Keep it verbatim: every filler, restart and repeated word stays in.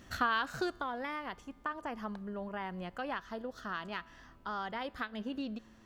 ค่ะคือตอนแรกอะที่ตั้งใจทำโรงแรมเนี่ยก็อยากให้ลูกค้าเนี่ยได้พักในที่ดี